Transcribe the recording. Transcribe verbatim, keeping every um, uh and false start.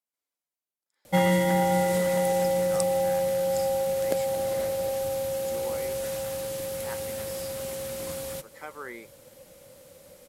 Joy, happiness, recovery